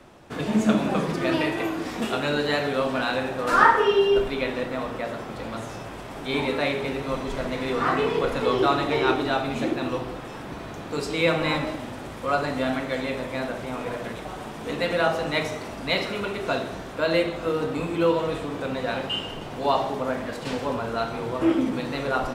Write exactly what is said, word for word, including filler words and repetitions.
सब हम लोग कुछ कर रहे थे, हमने सोचा यार व्लॉग बना रहे थे, थोड़ा तफरी कर लेते हैं और क्या सब कुछ है, बस यही रहता है ईद के दिन में और कुछ करने के लिए होता है। ऊपर से लॉकडाउन है, कहीं यहाँ भी जा भी नहीं सकते हम लोग, तो इसलिए हमने थोड़ा सा एंजॉयमेंट कर लिया, घर के यहाँ तफरियाँ वगैरह कर लिया। मिलते हैं फिर आपसे नेक्स्ट नेक्स्ट नहीं बल्कि कल कल एक न्यू व्लॉग हम शूट करने जा रहे हैं, वो आपको बड़ा इंटरेस्टिंग होगा, मज़ेदार भी होगा। मिलते हैं फिर आपसे।